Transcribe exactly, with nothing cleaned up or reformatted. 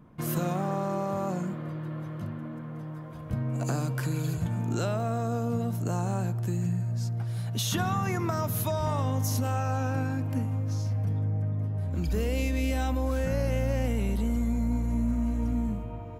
Thought I could love like this, show you my faults like this, and baby I'm waiting.